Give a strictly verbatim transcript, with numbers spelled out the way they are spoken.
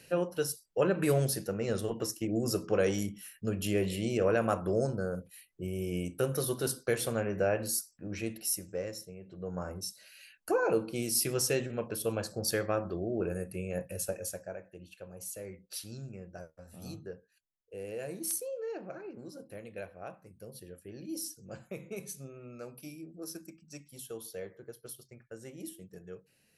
outras. Olha a Beyoncé também, as roupas que usa por aí no dia a dia. Olha a Madonna e tantas outras personalidades, o jeito que se vestem e tudo mais. Claro que se você é de uma pessoa mais conservadora, né, tem essa, essa característica mais certinha da Ah, vida, é, aí sim, né, vai, usa terno e gravata, então seja feliz, mas não que você tem que dizer que isso é o certo, que as pessoas têm que fazer isso, entendeu?